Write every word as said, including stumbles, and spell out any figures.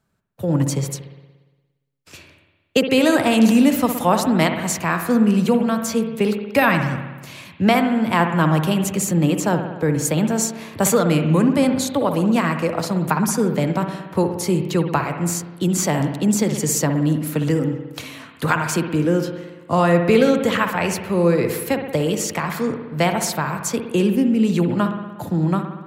Coronatest. Et billede af en lille forfrossen mand har skaffet millioner til velgørenhed. Manden er den amerikanske senator Bernie Sanders, der sidder med mundbind, stor vindjakke og sådan vamsede vanter på til Joe Bidens indsættelsesceremoni forleden. Du har nok set billedet. Og billedet det har faktisk på fem dage skaffet, hvad der svarer til elleve millioner kroner